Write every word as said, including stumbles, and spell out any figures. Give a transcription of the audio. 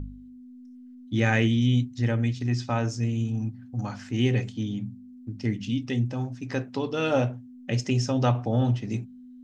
E aí, geralmente, eles fazem uma feira que interdita, então fica toda a extensão da ponte ali